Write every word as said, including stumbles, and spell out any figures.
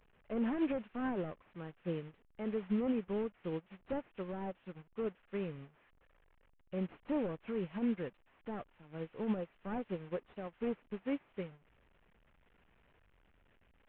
An hundred firelocks, my friend, and as many broadswords just arrived from good friends, and two or three hundred stout fellows almost fighting which shall first possess them.